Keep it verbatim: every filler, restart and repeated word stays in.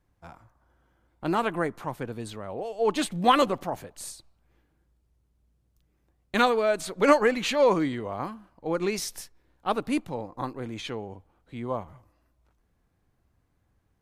uh, another great prophet of Israel, or, or just one of the prophets. In other words, we're not really sure who you are, or at least other people aren't really sure who you are.